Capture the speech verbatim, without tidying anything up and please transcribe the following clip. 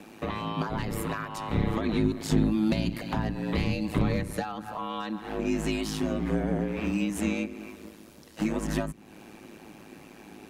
My life's not for you to make a name for yourself on easy sugar, easy. He was just